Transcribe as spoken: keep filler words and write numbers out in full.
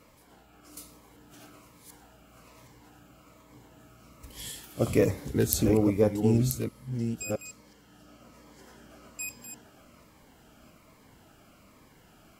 Okay, let's see what we got in.